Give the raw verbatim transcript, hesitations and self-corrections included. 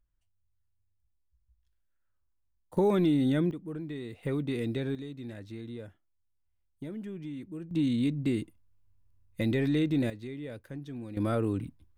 ko woni nyamdu ɓurde hewde e nder leydi Najeriya. Nyamduuji ɓurɗi yiɗde e nder leydi Najeriya kanjum woni marori.